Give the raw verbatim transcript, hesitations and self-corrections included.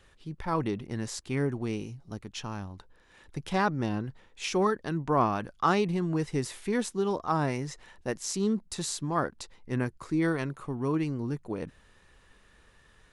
He pouted in a scared way like a child. The cabman, short and broad, eyed him with his fierce little eyes that seemed to smart in a clear and corroding liquid.